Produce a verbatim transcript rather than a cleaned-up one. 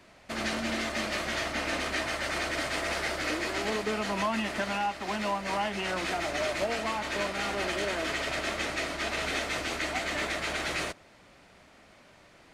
A little bit of ammonia coming out the window on the right here. We've got a whole lot going out over here.